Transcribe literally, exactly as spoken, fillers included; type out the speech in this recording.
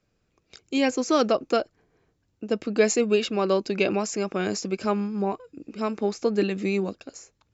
it has also adopted the progressive wage model to get more Singaporeans to become more become postal delivery workers